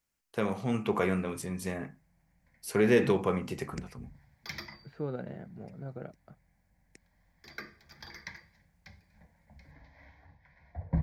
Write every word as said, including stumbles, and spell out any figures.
多分本とか読んでも全然、それでドーパミン出てくるんだと思う。そうだね。もう、だから、